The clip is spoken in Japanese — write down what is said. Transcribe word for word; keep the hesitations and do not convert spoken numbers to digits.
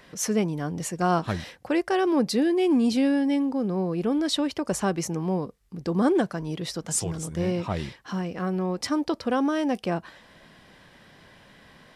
すでになんですが、はい、これからもうじゅうねんにじゅうねんごのいろんな消費とかサービスのもうど真ん中にいる人たちなの で, で、ねはいはい、あのちゃんと捉まえなきゃ